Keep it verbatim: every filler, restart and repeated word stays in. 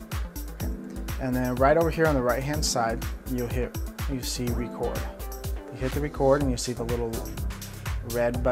Okay. And then right over here on the right hand side, you'll hit, you see record. You hit the record and you see the little red button.